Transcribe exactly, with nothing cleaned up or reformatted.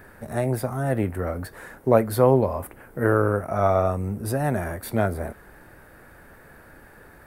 Anxiety drugs like Zoloft or um, Xanax, not Xanax.